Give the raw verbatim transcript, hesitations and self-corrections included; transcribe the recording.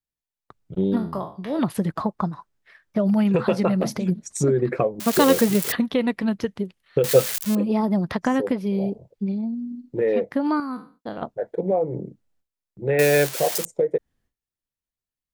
うん。なんか、ボーナスで買おうかなって思い始めました、今。普通に買う。宝くじ関係なくなっちゃってる。うん、いや、でも宝くそっじか。ね、ねひゃくまんあったら、ひゃくまんね、パーツ使いたい